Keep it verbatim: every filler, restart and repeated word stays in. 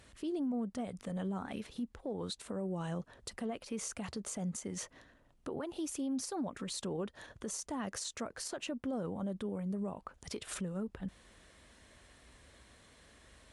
Feeling more dead than alive, he paused for a while to collect his scattered senses, but when he seemed somewhat restored, the stag struck such a blow on a door in the rock that it flew open.